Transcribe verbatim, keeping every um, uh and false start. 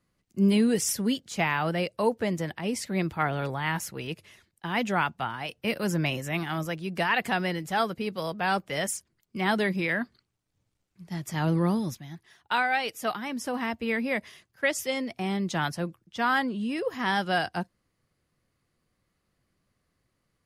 new Sweet Chow. They opened an ice cream parlor last week. I dropped by. It was amazing. I was like, you got to come in and tell the people about this. Now they're here. That's how it rolls, man. All right. So I am so happy you're here. Kristen and John. So, John, you have a, a